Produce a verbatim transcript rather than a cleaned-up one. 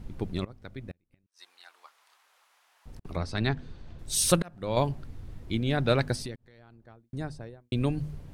pupuknya luwak tapi dari enzimnya luwak. Rasanya sedap dong. Ini adalah kesekian kalinya saya minum